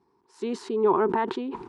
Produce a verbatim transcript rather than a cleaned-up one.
Si, Señor Apache.